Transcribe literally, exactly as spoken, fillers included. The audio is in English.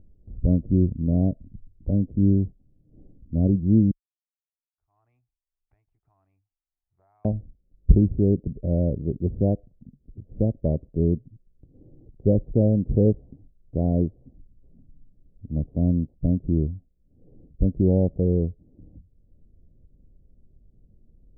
Thank you, Nat. Thank you, Natty G. Connie. Thank you, Connie. Val. Appreciate the, uh, the, the Shack, Shack Box, dude. Jessica and Chris, guys, my friends, thank you. Thank you all for